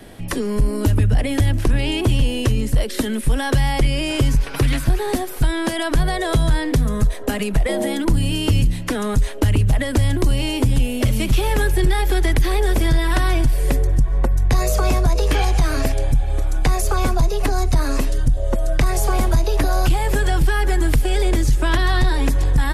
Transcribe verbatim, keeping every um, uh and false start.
To everybody that breathes, section full of baddies. We just wanna have fun, we don't bother no one, no. Body better than we, no. Body better than we. If you came out tonight for the time of your life, that's why your body go down. That's why your body go down. That's why your body go. Came for the vibe and the feeling is right.